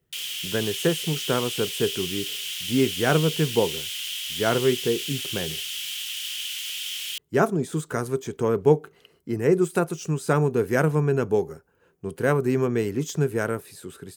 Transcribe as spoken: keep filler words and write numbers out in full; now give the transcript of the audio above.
Да не се смущава сърцето ви, вие вярвате в Бога, вярвайте и в мене. Явно Исус казва, че Той е Бог и не е достатъчно само да вярваме на Бога, но трябва да имаме и лична вяра в Исус Христос.